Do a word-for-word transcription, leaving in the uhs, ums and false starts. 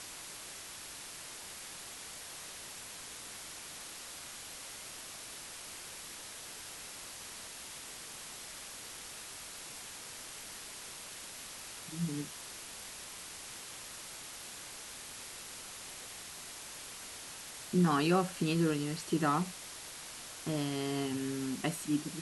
Mh-mh. No, io ho finito l'università. Ehm, eh sì,